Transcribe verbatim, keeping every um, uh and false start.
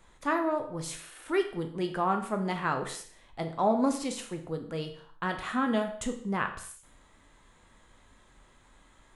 Tara was frequently gone from the house, and almost as frequently Aunt Hannah took naps.